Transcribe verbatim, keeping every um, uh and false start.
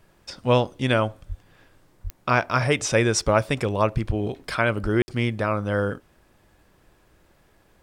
Well, you know, I, I hate to say this, but I think a lot of people kind of agree with me down in their